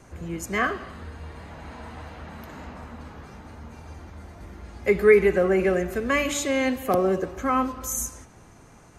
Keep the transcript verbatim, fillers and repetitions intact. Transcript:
Use now. Agree to the legal information, follow the prompts.